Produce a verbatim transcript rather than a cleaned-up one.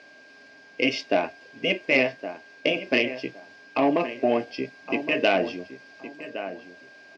está de pé em frente a uma ponte de pedágio.